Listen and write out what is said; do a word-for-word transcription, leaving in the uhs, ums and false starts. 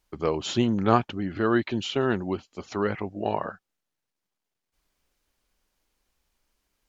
though seemed not to be very concerned with the threat of war.